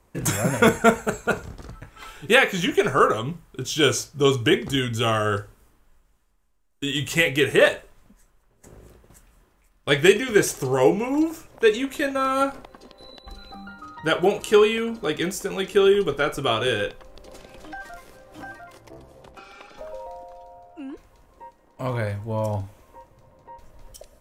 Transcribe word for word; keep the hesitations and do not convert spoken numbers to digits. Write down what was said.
Yeah, because you can hurt them. It's just those big dudes are... You can't get hit. Like, they do this throw move that you can, uh... that won't kill you, like, instantly kill you, but that's about it. Okay, well...